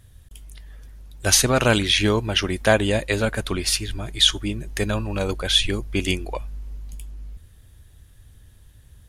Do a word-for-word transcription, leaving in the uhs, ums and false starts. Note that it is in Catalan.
La seva religió majoritària és el catolicisme i sovint tenen una educació bilingüe.